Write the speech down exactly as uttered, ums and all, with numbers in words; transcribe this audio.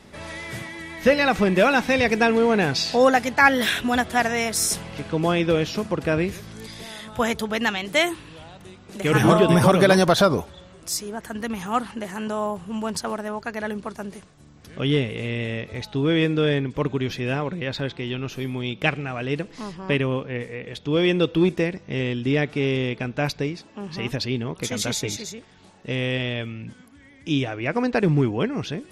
Celia Lafuente. Hola Celia, ¿qué tal? Muy buenas. Hola, ¿qué tal? Buenas tardes. ¿Cómo ha ido eso por Cádiz? Pues estupendamente. Qué orgullo, mejor, mejor que el año pasado. Sí, bastante mejor, dejando un buen sabor de boca, que era lo importante. Oye, eh, estuve viendo, en por curiosidad, porque ya sabes que yo no soy muy carnavalero, uh-huh. pero eh, estuve viendo Twitter el día que cantasteis, uh-huh. se dice así, ¿no? Que sí, cantasteis. Sí, sí, sí, sí. Eh, y había comentarios muy buenos, ¿eh?